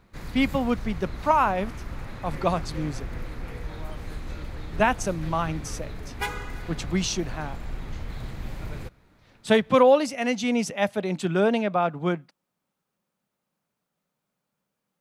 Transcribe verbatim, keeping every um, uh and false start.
people would be deprived of God's music. That's a mindset which we should have. So he put all his energy and his effort into learning about wood